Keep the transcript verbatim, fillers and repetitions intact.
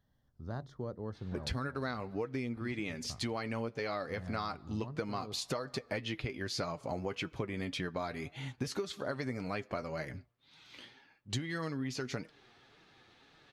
That's what Orson Welles. But turn it around. What are the ingredients? Do I know what they are? If not, look them up. Start to educate yourself on what you're putting into your body. This goes for everything in life, by the way. Do your own research on